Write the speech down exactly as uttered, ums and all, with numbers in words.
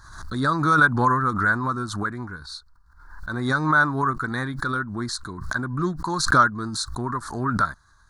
A young girl had borrowed her grandmother's wedding dress, and a young man wore a canary-colored waistcoat and a blue Coast Guardman's coat of old time.